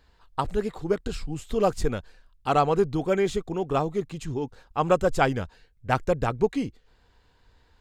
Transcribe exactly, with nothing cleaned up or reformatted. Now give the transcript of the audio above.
আপনাকে খুব একটা সুস্থ লাগছে না আর আমাদের দোকানে এসে কোনও গ্রাহকের কিছু হোক আমরা তা চাই না। ডাক্তার ডাকবো কি?